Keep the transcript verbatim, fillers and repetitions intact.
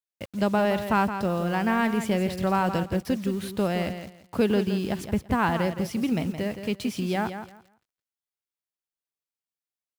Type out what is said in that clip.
dopo aver fatto l'analisi, aver trovato il prezzo giusto, è quello di aspettare possibilmente che ci sia